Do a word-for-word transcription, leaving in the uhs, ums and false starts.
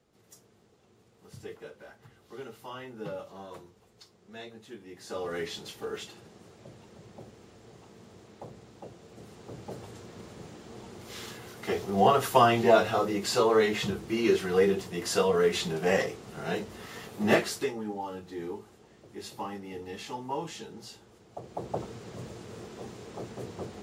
let's take that back. We're going to find the um, magnitude of the accelerations first. Okay, we want to find out how the acceleration of B is related to the acceleration of A. All right. Next thing we want to do is find the initial motions